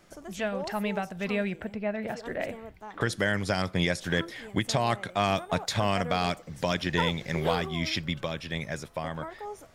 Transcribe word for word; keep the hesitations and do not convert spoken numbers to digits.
Joe, tell me about the video you put together yesterday. Chris Barron was on with me yesterday. We talk uh, a ton about budgeting and why you should be budgeting as a farmer.